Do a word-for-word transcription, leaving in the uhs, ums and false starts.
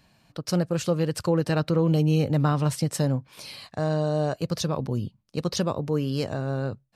To, co neprošlo vědeckou literaturou, není, nemá vlastně cenu. Je potřeba obojí. Je potřeba obojí.